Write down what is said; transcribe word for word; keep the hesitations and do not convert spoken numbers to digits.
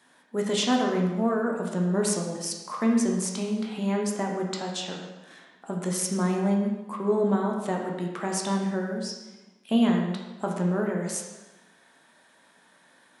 with a shuddering horror of the merciless, crimson-stained hands that would touch her, of the smiling, cruel mouth that would be pressed on hers, and of the murderous